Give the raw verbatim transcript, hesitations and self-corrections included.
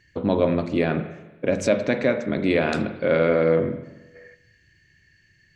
magamnak ilyen recepteket, meg ilyen ö,